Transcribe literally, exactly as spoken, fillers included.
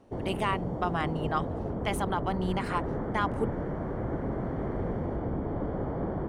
ในการประมาณนี้เนาะแต่สำหรับวันนี้นะคะดาวพุธ